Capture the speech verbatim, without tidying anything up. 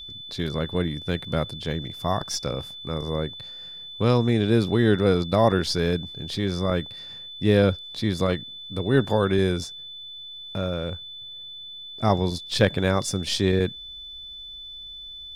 she was like, what do you think about the Jamie Foxx stuff? And I was like, well, I mean, it is weird what his daughter said. And she was like, yeah. She was like, the weird part is, uh, I was checking out some shit